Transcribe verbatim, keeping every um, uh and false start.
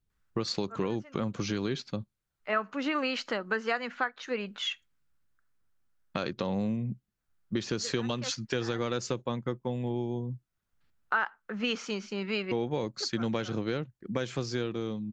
Russell Uma coisa Crowe assim. é um pugilista? É um pugilista baseado em factos verídicos. Ah, então viste esse filme Acho que é. antes de teres agora essa panca com o, Ah, vi, sim, sim, vi, com vi. o boxe e não vais Pronto. rever? Vais fazer. hum,